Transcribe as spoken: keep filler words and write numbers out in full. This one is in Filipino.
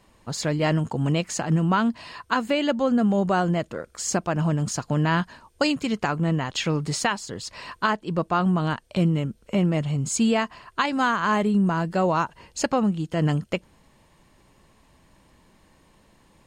Australianong kumunik sa anumang available na mobile networks sa panahon ng sakuna o yung tinatawag na natural disasters at iba pang mga en- emerhensiya ay maaaring magawa sa pamamagitan ng teknolohiya.